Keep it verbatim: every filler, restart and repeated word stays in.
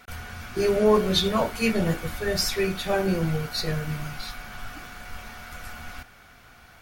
The award was not given at the first three Tony Award ceremonies.